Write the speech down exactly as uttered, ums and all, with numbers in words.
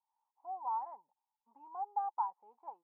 હું વાળંદ ભીમન્ના પાસે જઈશ.